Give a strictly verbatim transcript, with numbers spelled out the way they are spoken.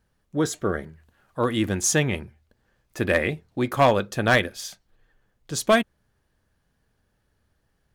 whispering, or even singing. Today, we call it tinnitus. Despite